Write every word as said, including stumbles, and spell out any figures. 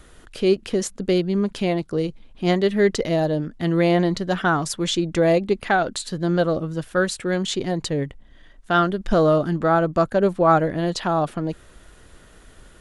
Kate kissed the baby mechanically, handed her to Adam, and ran into the house, where she dragged a couch to the middle of the first room she entered, found a pillow, and brought a bucket of water and a towel from the